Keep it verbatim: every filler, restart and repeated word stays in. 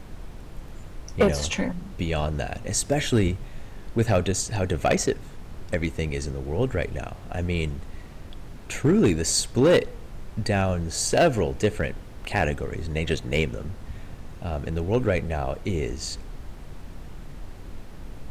You it's know, true. Beyond that, especially with how dis- how divisive everything is in the world right now. I mean, truly the split down several different categories, and they just name them, um, in the world right now is